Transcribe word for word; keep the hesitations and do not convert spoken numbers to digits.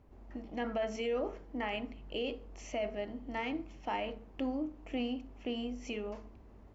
number zero nine eight seven nine five two three three zero.